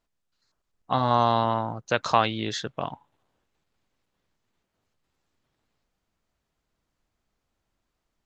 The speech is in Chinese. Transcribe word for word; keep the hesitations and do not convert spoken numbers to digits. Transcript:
啊，在抗议是吧？